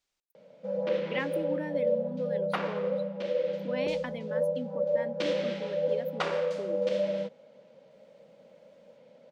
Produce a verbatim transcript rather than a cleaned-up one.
Gran figura del mundo de los toros, fue además importante y controvertida figura pública.